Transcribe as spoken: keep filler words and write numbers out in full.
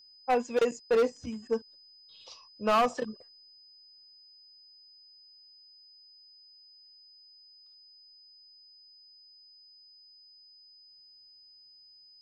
Às vezes precisa. Nossa,